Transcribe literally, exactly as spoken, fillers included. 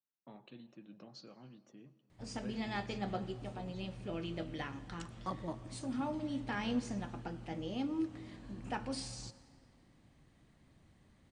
en qualité de danseur invité. Sabi na natin, nabanggit nyo kanina yung Florida Blanca. Opo. So how many times na nakapagtanim? Tapos